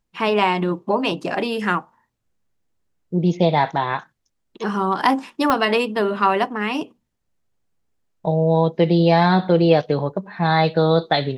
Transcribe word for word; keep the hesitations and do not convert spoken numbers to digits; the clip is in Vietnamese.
hay là được bố mẹ chở đi học? Tôi đi xe đạp bà ạ. Ờ, ê, nhưng mà bà đi từ hồi lớp mấy? Ồ, tôi đi á, tôi đi à, từ hồi cấp hai cơ, tại vì